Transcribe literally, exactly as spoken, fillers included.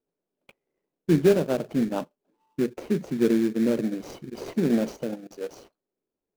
Tuder ɣer temda, yeṭṭef-itt deg udmaren-is, yessuden-as tawenza-s.